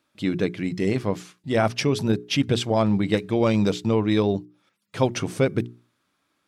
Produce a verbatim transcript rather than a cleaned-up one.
you would agree, Dave, of, yeah, I've chosen the cheapest one, we get going, there's no real cultural fit, but